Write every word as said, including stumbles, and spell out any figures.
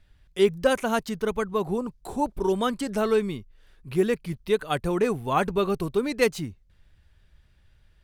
एकदाचा हा चित्रपट बघून खूप रोमांचित झालोय मी! गेले कित्येक आठवडे वाट बघत होतो मी त्याची.